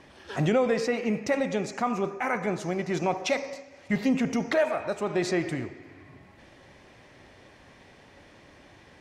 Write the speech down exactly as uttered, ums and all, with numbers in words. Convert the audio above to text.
And you know, they say intelligence comes with arrogance when it is not checked. You think you're too clever. That's what they say to you.